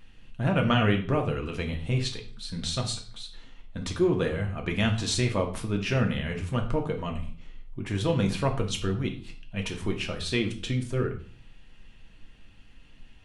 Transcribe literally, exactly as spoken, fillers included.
I had a married brother living in Hastings, in Sussex, and to go there I began to save up for the journey out of my pocket money, which was only threepence per week, out of which I saved two-thirds.